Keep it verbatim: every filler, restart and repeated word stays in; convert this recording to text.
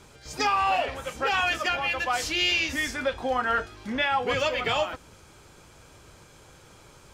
No! No, he's got me in the bite. cheese! He's in the corner. Now what's Wait, let me go. On?